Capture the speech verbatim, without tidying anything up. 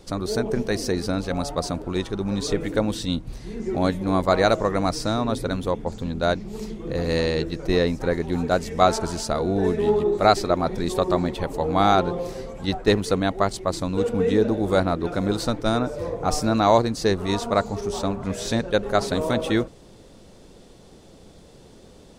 São dos cento e trinta e seis anos de emancipação política do município de Camusim, onde, numa variada programação, nós teremos a oportunidade é, de ter a entrega de unidades básicas de saúde, de Praça da Matriz totalmente reformada, de termos também a participação no último dia do governador Camilo Santana, assinando a ordem de serviço para a construção de um centro de educação infantil.